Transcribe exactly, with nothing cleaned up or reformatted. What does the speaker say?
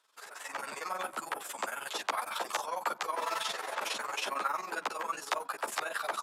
חסימנים על הגוף, אומרת שבא לך למחוק הכל, שבשמש עולם גדול, נזרוק את עצמך